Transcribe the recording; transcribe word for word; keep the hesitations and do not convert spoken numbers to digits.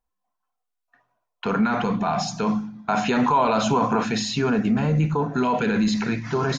Tornato a Vasto, affiancò alla sua professione di medico l'opera di scrittore